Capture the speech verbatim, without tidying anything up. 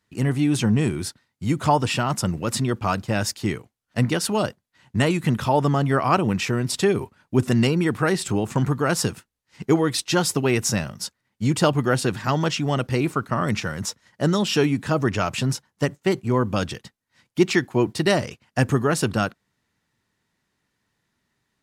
Interviews or news, you call the shots on what's in your podcast queue. And guess what? Now you can call them on your auto insurance too with the Name Your Price tool from Progressive. It works just the way it sounds. You tell Progressive how much you want to pay for car insurance, and they'll show you coverage options that fit your budget. Get your quote today at Progressive dot com.